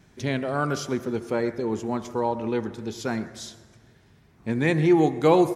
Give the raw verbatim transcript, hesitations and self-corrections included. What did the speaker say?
Contend earnestly for the faith that was once for all delivered to the saints. And then he will go